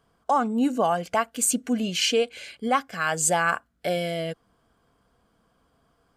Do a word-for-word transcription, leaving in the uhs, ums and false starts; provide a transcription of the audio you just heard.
ogni volta che si pulisce la casa eh,